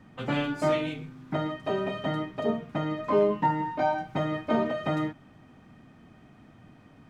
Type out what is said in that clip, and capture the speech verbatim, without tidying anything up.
than sea.